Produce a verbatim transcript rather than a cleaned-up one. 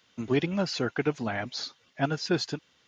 Completing the circuit of lamps, an assistant